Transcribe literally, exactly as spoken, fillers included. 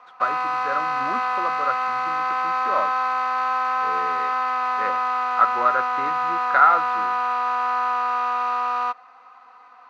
Os pais eles eram muito colaborativos e muito atenciosos. É, é. Agora teve o caso